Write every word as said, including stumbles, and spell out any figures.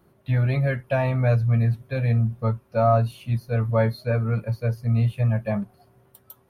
During her time as minister in Baghdad she survived several assassination attempts.